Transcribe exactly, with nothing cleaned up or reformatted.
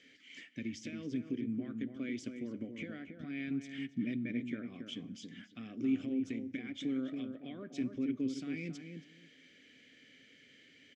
that he sells, including Marketplace, Affordable Care Act plans, and Medicare options. Uh, Lee holds a Bachelor of Arts in Political Science